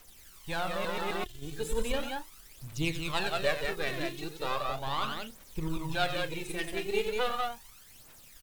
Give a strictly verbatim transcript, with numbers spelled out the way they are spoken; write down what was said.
क्या ठीक सुनिया जे कल डेथ वैली च तापमान तिरवंजा डिग्री सेंटीग्रेड था